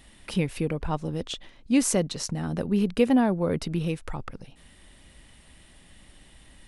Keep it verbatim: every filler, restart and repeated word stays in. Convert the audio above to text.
Here, Fyodor Pavlovich, you said just now that we had given our word to behave properly.